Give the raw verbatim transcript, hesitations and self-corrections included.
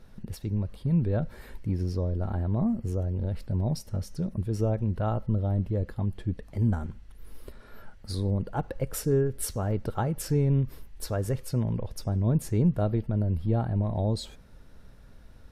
Deswegen markieren wir diese Säule einmal, sagen rechte Maustaste und wir sagen Datenreihen Diagrammtyp ändern. So, und ab Excel zwei dreizehn, zwei sechzehn und auch zwei neunzehn, da wählt man dann hier einmal aus